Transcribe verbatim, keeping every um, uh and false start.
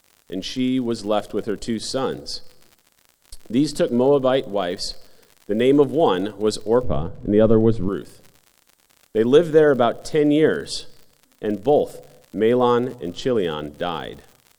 and she was left with her two sons. These took Moabite wives. The name of one was Orpah, and the other was Ruth. They lived there about ten years, and both Mahlon and Chilion died,